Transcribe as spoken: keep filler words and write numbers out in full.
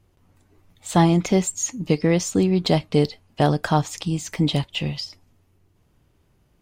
Scientists vigorously rejected Velikovsky's conjectures.